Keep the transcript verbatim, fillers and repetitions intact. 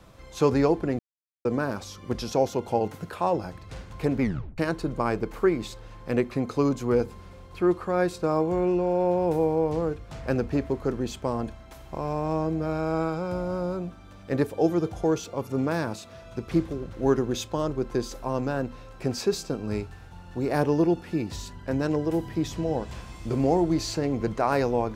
So the opening of the Mass, which is also called the Collect, can be chanted by the priest, and it concludes with, "Through Christ our Lord," and the people could respond, "Amen." And if over the course of the Mass, the people were to respond with this Amen consistently, we add a little piece, and then a little piece more. The more we sing the dialogue